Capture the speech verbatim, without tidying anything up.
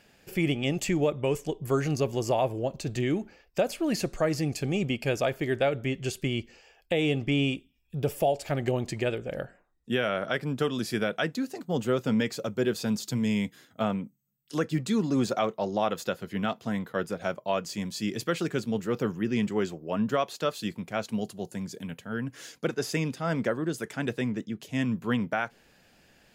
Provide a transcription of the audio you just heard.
feeding into what both versions of Lazav want to do, that's really surprising to me, because I figured that would be just be A and B default kind of going together there. Yeah, I can totally see that. I do think Muldrotha makes a bit of sense to me. Um, like, you do lose out a lot of stuff if you're not playing cards that have odd C M C, especially because Muldrotha really enjoys one-drop stuff, so you can cast multiple things in a turn. But at the same time, Gyruda is the kind of thing that you can bring back